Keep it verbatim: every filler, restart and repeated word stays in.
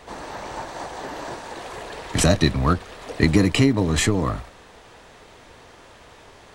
If that didn't work, they'd get a cable ashore.